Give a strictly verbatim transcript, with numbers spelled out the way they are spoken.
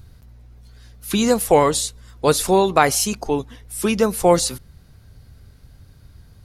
"Freedom Force" was followed by sequel "Freedom Force V".